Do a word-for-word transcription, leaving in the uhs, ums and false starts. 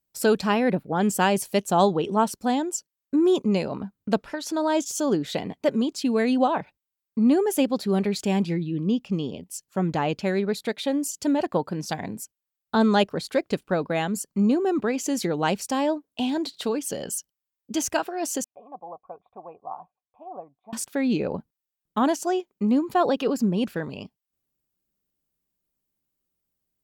So tired of one-size-fits-all weight loss plans? Meet Noom, the personalized solution that meets you where you are. Noom is able to understand your unique needs, from dietary restrictions to medical concerns. Unlike restrictive programs, Noom embraces your lifestyle and choices. Discover a sustainable approach to weight loss, tailored just for you. Honestly, Noom felt like it was made for me.